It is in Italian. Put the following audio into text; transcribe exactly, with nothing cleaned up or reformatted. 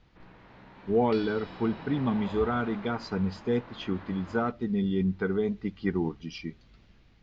Waller fu il primo a misurare i gas anestetici utilizzati negli interventi chirurgici.